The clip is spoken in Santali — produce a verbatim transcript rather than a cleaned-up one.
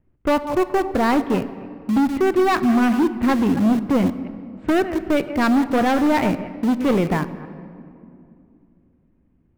ᱛᱚᱛᱷᱚ ᱠᱚ ᱯᱨᱟᱭ ᱜᱮ ᱵᱤᱪᱟᱹᱨ ᱨᱮᱭᱟᱜ ᱢᱟᱹᱦᱤᱛ ᱫᱷᱟᱹᱵᱤᱡ ᱢᱤᱫᱴᱮᱱ ᱥᱟᱹᱛ ᱥᱮᱡ ᱠᱟᱹᱢᱤ ᱠᱚᱨᱟᱣ ᱨᱮᱭᱟᱜ ᱮ ᱨᱤᱠᱟᱹ ᱞᱮᱫᱟ।